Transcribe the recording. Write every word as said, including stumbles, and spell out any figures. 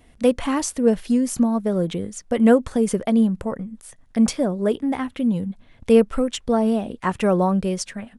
They passed through a few small villages, but no place of any importance, until, late in the afternoon, they approached Blaye after a long day's tramp.